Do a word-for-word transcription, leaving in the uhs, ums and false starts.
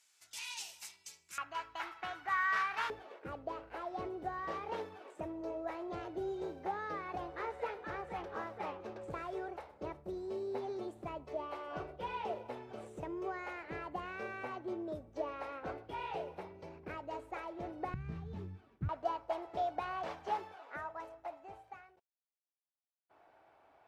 Ada tempe goreng, ada ayam goreng, semuanya digoreng. Oseng, oseng, oseng. Sayurnya pilih saja. Oke. Semua ada di meja. Oke. Ada sayur bayam, ada tempe bacem. Awas pedes.